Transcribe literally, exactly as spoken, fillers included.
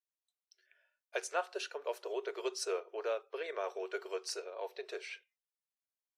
Als Nachtisch kommt oft rote Grütze oder Bremer rote Grütze auf den Tisch.